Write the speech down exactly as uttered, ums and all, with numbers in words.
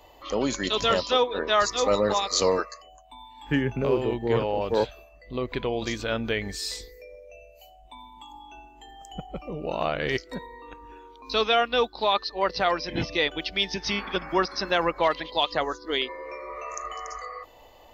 You always read so the there's no, there are no so plots. You know oh god. Look at all these endings. Why? So there are no clocks or towers in this game, which means it's even worse in that regard than Clock Tower three.